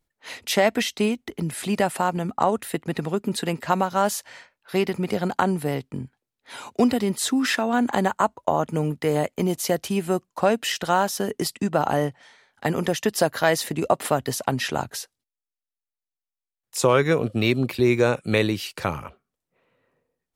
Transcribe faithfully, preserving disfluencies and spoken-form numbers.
Zschäpe steht in fliederfarbenem Outfit mit dem Rücken zu den Kameras, redet mit ihren Anwälten. Unter den Zuschauern eine Abordnung der Initiative Kolbstraße ist überall, ein Unterstützerkreis für die Opfer des Anschlags. Zeuge und Nebenkläger Mellich K.